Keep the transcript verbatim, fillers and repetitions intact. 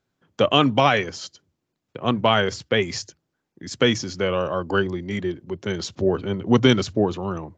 the unbiased, the unbiased spaced spaces that are, are greatly needed within sports and within the sports realm.